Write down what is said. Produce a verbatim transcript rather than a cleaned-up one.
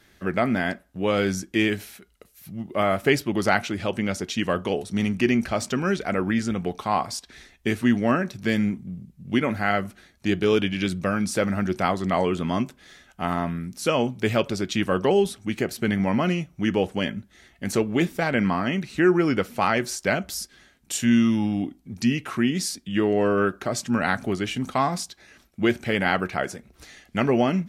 ever done that was if uh, Facebook was actually helping us achieve our goals, meaning getting customers at a reasonable cost. If we weren't, then we don't have the ability to just burn seven hundred thousand dollars a month. Um, so they helped us achieve our goals. We kept spending more money. We both win. And so with that in mind, here are really the five steps to decrease your customer acquisition cost with paid advertising. Number one